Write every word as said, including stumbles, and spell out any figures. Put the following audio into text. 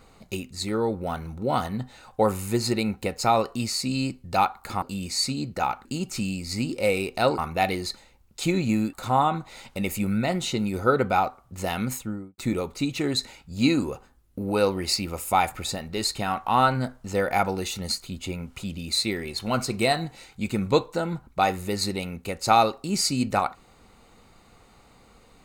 eight zero one one or visiting quetzal e c dot com, e c dot e t z a l com. That is Q U dot com. And if you mention you heard about them through Two Dope Teachers, you will receive a five percent discount on their Abolitionist Teaching P D series. Once again, you can book them by visiting quetzal e c dot com.